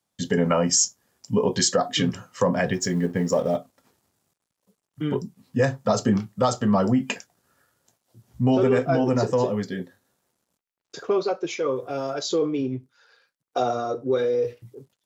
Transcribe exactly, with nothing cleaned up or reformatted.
has been a nice little distraction mm. from editing and things like that. Mm. But yeah, that's been that's been my week. More so, than uh, more than to, I thought to, I was doing. To close out the show, uh, I saw a meme uh, where